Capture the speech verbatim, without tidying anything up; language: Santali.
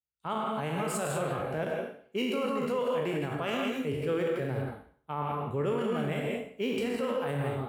ᱟᱢ ᱟᱭᱢᱟ ᱥᱟᱨᱦᱟᱣ ᱰᱟᱠᱛᱟᱨ, ᱤᱧ ᱫᱚ ᱱᱤᱛᱚᱜ ᱟᱹᱰᱤ ᱱᱟᱯᱟᱭᱤᱧ ᱟᱹᱭᱠᱟᱹᱣᱮᱫ ᱠᱟᱱᱟ। ᱟᱢ ᱜᱚᱲᱚᱣᱟᱹᱧ ᱢᱟᱱᱮ ᱤᱧ ᱴᱷᱮᱱ ᱫᱚ ᱟᱭᱢᱟ